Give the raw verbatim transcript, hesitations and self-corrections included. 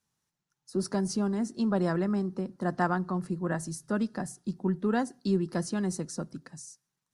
Sus canciones invariablemente trataban con figuras históricas y culturas y ubicaciones exóticas.